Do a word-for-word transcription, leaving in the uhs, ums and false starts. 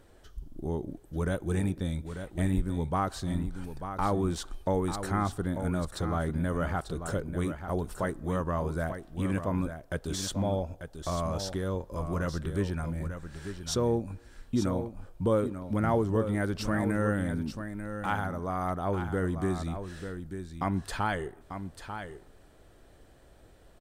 or with with anything, with, with and anything. even with boxing, and even with boxing, I was always I confident was enough confident to like never have to, to cut like weight. I would fight wherever I was at, even if I'm at, at the small at the small uh, scale of whatever scale division I'm in. Whatever division so. I'm in. You know, so, but you know, when I was working as a trainer and as a trainer, I had a lot. I was I very busy. I was very busy. I'm tired. I'm tired.